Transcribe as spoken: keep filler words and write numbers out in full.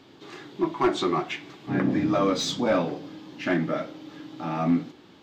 Not quite so much. I have the lower swell chamber. Um,